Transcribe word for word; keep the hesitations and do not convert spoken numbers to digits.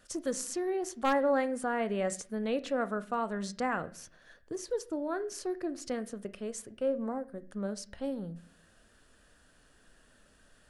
To the serious vital anxiety as to the nature of her father's doubts, this was the one circumstance of the case that gave Margaret the most pain.